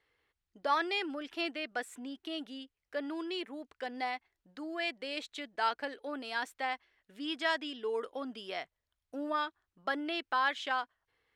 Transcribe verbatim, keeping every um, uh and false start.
दौनें मुल्खें दे बसनीकें गी कनूनी रूप कन्नै दुए देश च दाखल होने आस्तै वीजा दी लोड़ होंदी ऐ, उ'आं ब'न्ने पार शा